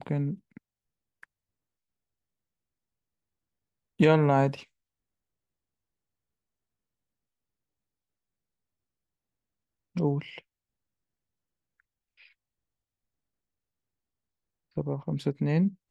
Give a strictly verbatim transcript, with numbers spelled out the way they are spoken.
ممكن. يلا عادي. قول. سبعة خمسة اتنين